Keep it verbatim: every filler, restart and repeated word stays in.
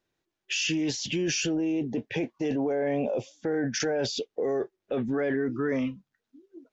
She is usually depicted wearing a fur dress of red or green.